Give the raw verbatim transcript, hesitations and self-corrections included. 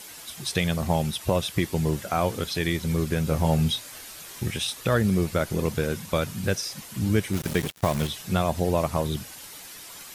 staying in their homes. Plus, people moved out of cities and moved into homes. We're just starting to move back a little bit, but that's literally the biggest problem. There's not a whole lot of houses